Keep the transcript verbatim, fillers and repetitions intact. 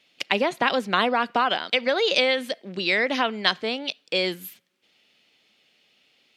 I guess that was my rock bottom. It really is weird how nothing is